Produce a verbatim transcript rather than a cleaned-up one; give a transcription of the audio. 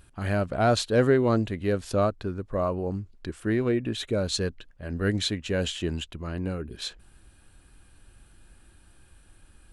I have asked everyone to give thought to the problem, to freely discuss it, and bring suggestions to my notice.